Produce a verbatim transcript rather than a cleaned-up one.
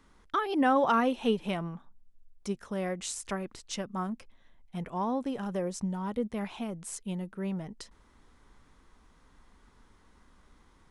"I know I hate him," declared Striped Chipmunk, and all the others nodded their heads in agreement.